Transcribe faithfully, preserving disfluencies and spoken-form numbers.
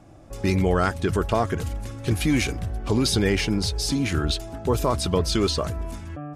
Being more active or talkative, confusion, hallucinations, seizures, or thoughts about suicide.